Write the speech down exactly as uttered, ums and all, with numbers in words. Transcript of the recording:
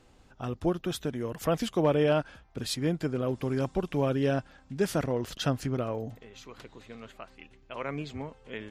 al puerto exterior. Francisco Barea, presidente de la autoridad portuaria de Ferrol-Chancibrao. Eh, su ejecución no es fácil. Ahora mismo el